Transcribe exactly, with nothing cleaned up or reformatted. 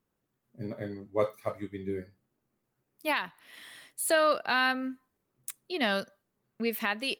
and, and what have you been doing? Yeah. So, um, you know, we've had the